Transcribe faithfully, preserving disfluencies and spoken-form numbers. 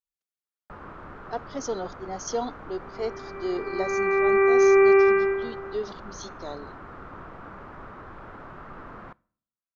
Après son ordination, le prêtre de Las Infantas n'écrivit plus d'œuvres musicales.